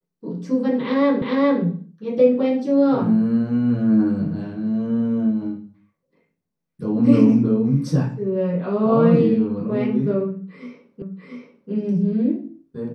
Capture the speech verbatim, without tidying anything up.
Của Chu Văn An, An, nghe tên quen chưa? À, à, đúng đúng đúng chà, Trời khó gì ơi, mà nó không quen biết. rồi. Ừ hứ. Thế